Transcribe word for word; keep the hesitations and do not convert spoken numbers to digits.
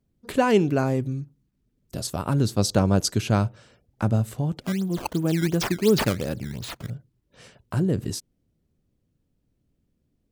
klein bleiben. Das war alles, was damals geschah, aber fortan wusste Wendy, dass sie größer werden musste. Alle wissen,